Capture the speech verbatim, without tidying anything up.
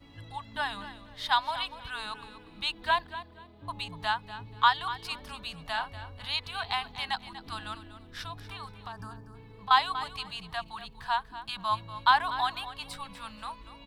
উড্ডয়ন, সামরিক প্রয়োগ, বিজ্ঞান ও বিদ্যা, আলোকচিত্রবিদ্যা, রেডিও অ্যান্টেনা উত্তোলন, শক্তি উৎপাদন, বায়ুগতিবিদ্যা পরীক্ষা এবং আরও অনেক কিছুর জন্য